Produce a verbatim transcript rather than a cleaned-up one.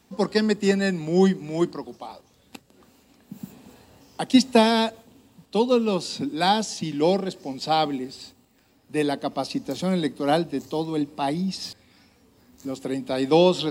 ¿Por qué me tienen muy, muy preocupado? Aquí está todos los, las y los responsables de la capacitación electoral de todo el país. Los treinta y dos